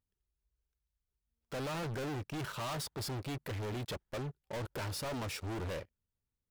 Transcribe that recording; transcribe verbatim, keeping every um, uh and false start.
تلہ گنگ کی خاص قسم کی کہیڑی چپل اور کہسا مشہور ہے۔